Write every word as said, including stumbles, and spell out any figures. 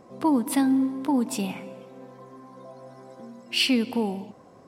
不增不减。是故